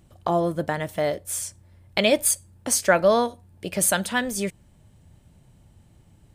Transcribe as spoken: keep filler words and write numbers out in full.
all of the benefits. And it's a struggle because sometimes you're